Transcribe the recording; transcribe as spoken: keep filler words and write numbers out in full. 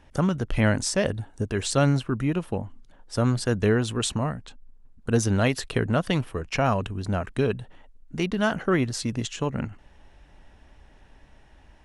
Some of the parents said that their sons were beautiful. Some said theirs were smart. But as the knights cared nothing for a child who was not good, they did not hurry to see these children.